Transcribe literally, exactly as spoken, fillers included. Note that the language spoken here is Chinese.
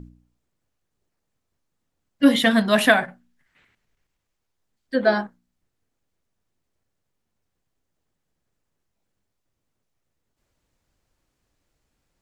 对，省很多事儿。是的，